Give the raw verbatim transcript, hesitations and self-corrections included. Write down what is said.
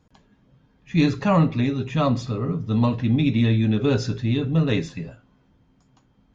She is currently the Chancellor of the Multimedia University of Malaysia.